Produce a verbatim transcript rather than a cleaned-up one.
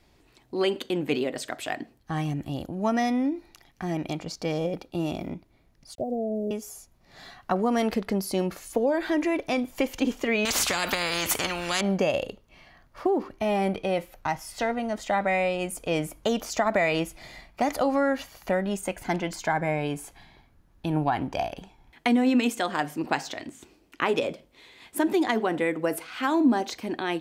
Link in video description. I am a woman. I'm interested in strawberries. A woman could consume four hundred fifty-three strawberries in one day. Whew. And if a serving of strawberries is eight strawberries, that's over thirty-six hundred strawberries in one day. I know you may still have some questions. I did. Something I wondered was, how much can I